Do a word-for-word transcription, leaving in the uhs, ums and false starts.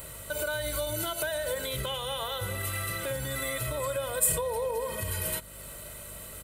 Traigo una penita en mi corazón.